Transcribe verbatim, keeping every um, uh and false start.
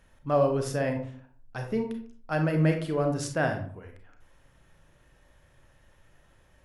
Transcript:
Moa was saying, "I think I may make you understand, Gwig."